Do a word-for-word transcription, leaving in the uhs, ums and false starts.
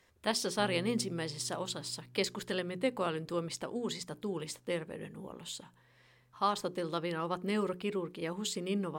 Tässä sarjan ensimmäisessä osassa keskustelemme tekoälyn tuomista uusista tuulista terveydenhuollossa. Haastateltavina ovat neurokirurgi ja HUSin innovaatio